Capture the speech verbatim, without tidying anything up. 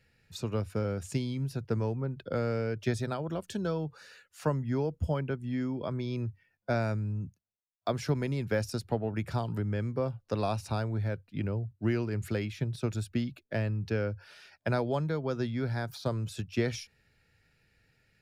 sort of uh, themes at the moment, uh, Jesse, and I would love to know from your point of view. I mean, um, I'm sure many investors probably can't remember the last time we had, you know, real inflation, so to speak, and uh, and I wonder whether you have some suggestions